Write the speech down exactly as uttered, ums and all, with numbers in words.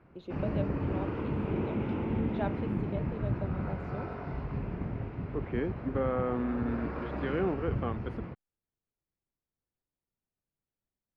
et j'ai pas de plans précis, donc j'apprécierais tes recommandations. Ok, bah, je dirais en vrai, enfin,